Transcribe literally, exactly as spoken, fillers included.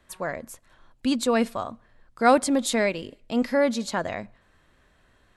words. Be joyful. Grow to maturity. Encourage each other.